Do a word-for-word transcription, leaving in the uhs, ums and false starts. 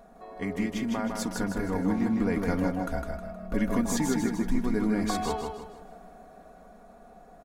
e il dieci marzo canterò William Blake a Lucca per il Consiglio esecutivo dell'UNESCO.